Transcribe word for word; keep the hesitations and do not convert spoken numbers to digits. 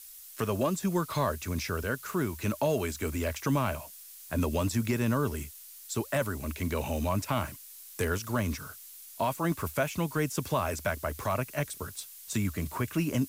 For the ones who work hard to ensure their crew can always go the extra mile, and the ones who get in early so everyone can go home on time, there's Grainger, offering professional-grade supplies backed by product experts so you can quickly and